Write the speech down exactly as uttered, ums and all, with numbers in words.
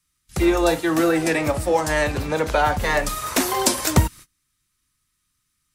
Feel like you're really hitting a forehand and then a backhand.